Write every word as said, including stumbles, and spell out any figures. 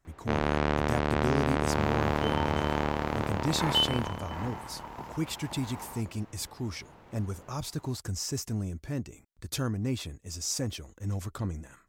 Record. Adaptability is more important than ever. When conditions change without notice, quick strategic thinking is crucial. And with obstacles consistently impending, determination is essential in overcoming them.